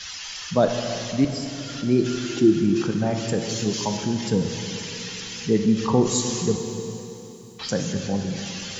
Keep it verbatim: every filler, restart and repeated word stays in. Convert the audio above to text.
But this needs to be connected to a computer that decodes the outside the volume.